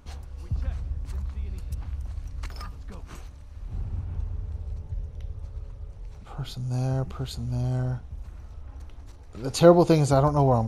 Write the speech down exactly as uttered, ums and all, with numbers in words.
We checked. Didn't see anything. Let's go. Person there, person there. The terrible thing is I don't know where I'm